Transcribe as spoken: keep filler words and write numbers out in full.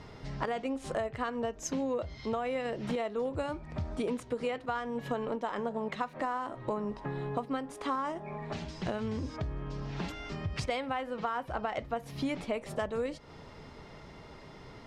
Allerdings äh, kamen dazu neue Dialoge, die inspiriert waren von unter anderem Kafka und Hofmannsthal. Ähm, stellenweise war es aber etwas viel Text dadurch.